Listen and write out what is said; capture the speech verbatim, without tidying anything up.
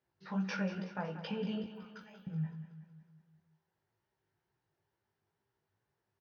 portrayed by Katie McLean.